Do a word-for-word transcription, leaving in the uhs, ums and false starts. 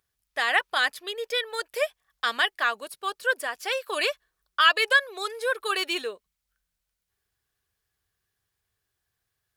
তারা পাঁচ মিনিটের মধ্যে আমার কাগজপত্র যাচাই করে আবেদন মঞ্জুর করে দিল!